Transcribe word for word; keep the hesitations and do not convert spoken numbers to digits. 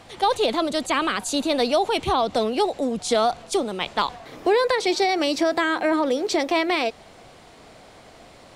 高铁他们就加码七天的优惠票，等用五折就能买到，不让大学生没车搭。二号凌晨开卖。